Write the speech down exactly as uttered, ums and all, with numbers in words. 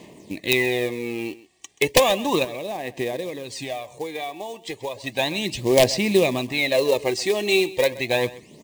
Eh, estaba en duda, ¿verdad? Este, Arévalo decía, juega Mouche, juega Zitanich, juega Silva, mantiene la duda Falcioni, práctica de